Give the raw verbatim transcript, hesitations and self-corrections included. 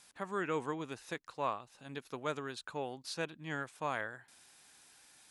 Cover it over with a thick cloth, and if the weather is cold, set it near a fire.